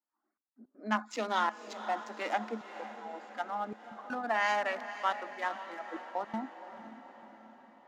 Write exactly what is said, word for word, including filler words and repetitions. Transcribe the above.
Nazionale, ceh penso che anche tu lo conosca, no, di che colore era il tuo abito bianco in Giappone?